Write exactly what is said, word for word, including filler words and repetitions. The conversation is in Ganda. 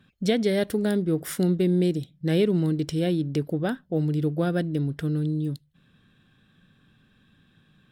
Jjajja yatugambye okufumba emmere naye lumonde teyayidde kuba omuliro gwabadde mutono nnyo.